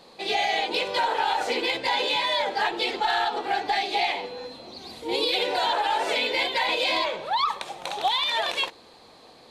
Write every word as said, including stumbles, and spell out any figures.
Є, ніхто грошей не дає, там дід бабу продає. Ніхто грошей не дає.